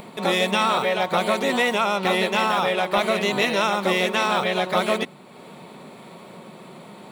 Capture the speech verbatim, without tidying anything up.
mena, cago de mena, mena, cago de mena, mena, cago de